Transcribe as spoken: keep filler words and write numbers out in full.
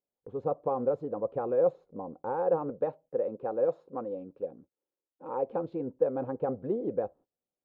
Och så satt på andra sidan var Kalle Östman. Är han bättre än Kalle Östman egentligen? Nej, kanske inte, men han kan bli bättre